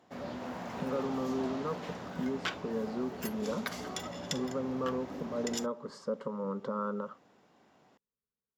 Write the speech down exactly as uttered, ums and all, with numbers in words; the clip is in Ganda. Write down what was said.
nga luno lwe lunaku Yesu kwe yazuukirira oluvannyuma lw'okumala ennaku ssatu mu ntaana.